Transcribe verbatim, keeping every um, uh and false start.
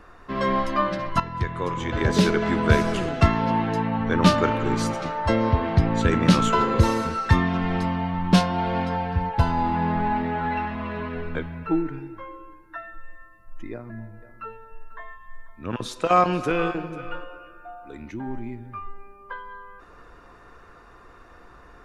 Ti accorgi di essere più vecchio e non per questo sei meno solo. Eppure ti amo, nonostante le ingiurie.